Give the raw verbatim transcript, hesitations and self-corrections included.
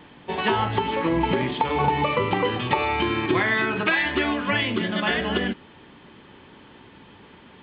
Johnson's grocery store, where the banjos ring and the mandolin